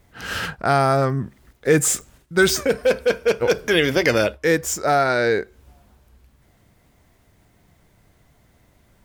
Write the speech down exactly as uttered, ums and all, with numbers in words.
Um, it's there's didn't even think of that. It's uh,